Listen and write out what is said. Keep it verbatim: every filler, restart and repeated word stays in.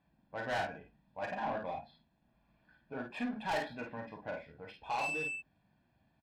by gravity, like an hourglass. There are two types of differential pressure. There's positive